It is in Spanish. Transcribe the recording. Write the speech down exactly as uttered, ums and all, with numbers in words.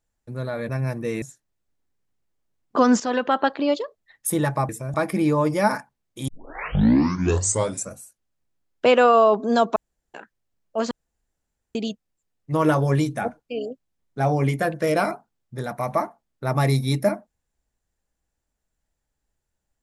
Cuando la verán andes. ¿Con solo papa criolla? Sí, la papa, papa criolla y las salsas. Pero no papa. O sea, tirita. No, la bolita. Ok. La bolita entera de la papa, la amarillita.